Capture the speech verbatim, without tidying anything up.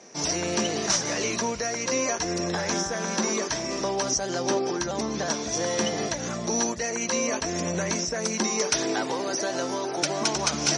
Yeah, good idea, nice idea. But once I love walk along that way. Good idea, nice idea. I once I love walk along.